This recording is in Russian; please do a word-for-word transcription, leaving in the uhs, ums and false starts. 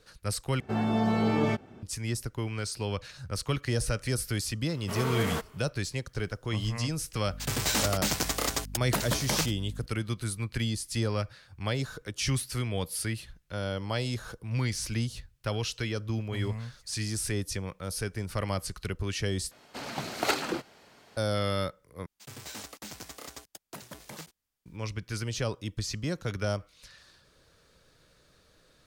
насколько... есть такое умное слово, насколько я соответствую себе, а не делаю вид, да, то есть некоторое такое uh-huh. единство э, моих ощущений, которые идут изнутри, из тела, моих чувств, эмоций, э, моих мыслей, того, что я думаю uh-huh. в связи с этим, с этой информацией, которую я получаю из... Э, может быть, ты замечал и по себе, когда...